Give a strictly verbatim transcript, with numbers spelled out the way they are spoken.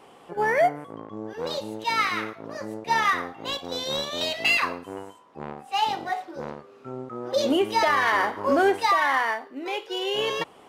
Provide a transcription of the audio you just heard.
Words? Miska, Muska, Mickey Mouse. Say it with me. Miska, Muska, Mickey Mouse.